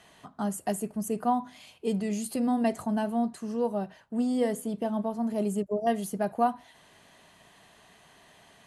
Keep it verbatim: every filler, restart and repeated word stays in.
As assez conséquent et de justement mettre en avant toujours, heu: «Oui, heu, c'est hyper important de réaliser vos rêves», je sais pas quoi.